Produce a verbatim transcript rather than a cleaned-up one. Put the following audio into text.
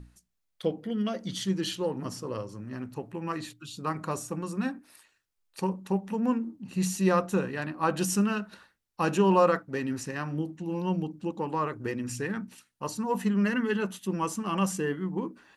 toplumla içli dışlı olması lazım. Yani toplumla içli dışlıdan kastımız ne? To- toplumun hissiyatı, yani acısını acı olarak benimseyen, mutluluğunu mutluluk olarak benimseyen, aslında o filmlerin böyle tutulmasının ana sebebi bu.